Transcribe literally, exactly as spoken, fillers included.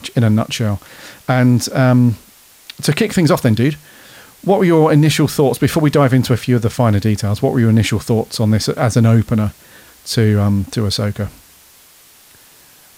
in a nutshell. And um, to kick things off then, dude, what were your initial thoughts, before we dive into a few of the finer details, what were your initial thoughts on this as an opener to um, to Ahsoka?